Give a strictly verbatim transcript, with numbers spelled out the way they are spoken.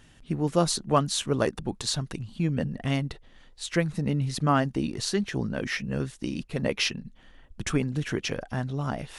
He will thus at once relate the book to something human, and strengthen in his mind the essential notion of the connection between literature and life.